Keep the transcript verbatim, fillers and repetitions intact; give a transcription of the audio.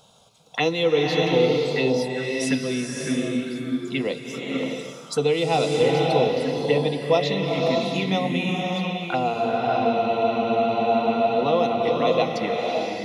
Any eraser tool is simply to erase. So there you have it. There's the tools. If you have any questions, you can email me uh, hello, and I'll get right back to you.